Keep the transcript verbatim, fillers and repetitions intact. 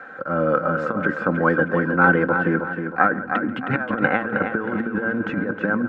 uh, a subject some way that they're not able to. Uh, do you have an added ability then to get them